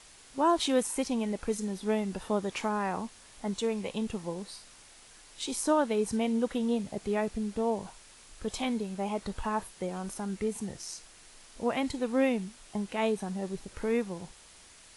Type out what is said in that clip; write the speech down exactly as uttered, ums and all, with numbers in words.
While she was sitting in the prisoner's room before the trial, and during the intervals, she saw these men looking in at the open door, pretending they had to pass there on some business, or enter the room and gaze on her with approval.